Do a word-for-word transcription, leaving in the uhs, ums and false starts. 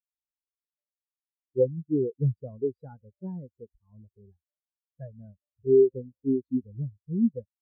蚊子让小鹿吓得再次逃了回来，在那扑东扑西的乱飞着，